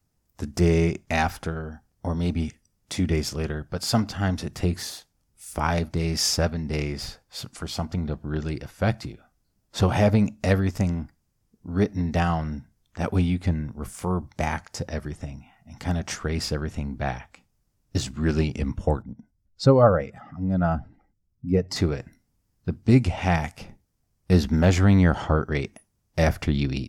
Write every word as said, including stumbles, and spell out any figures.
the day after, or maybe two days later, but sometimes it takes five days, seven days for something to really affect you. So having everything written down, that way you can refer back to everything and kind of trace everything back, is really important. So, all right, I'm going to get to it. The big hack is measuring your heart rate after you eat.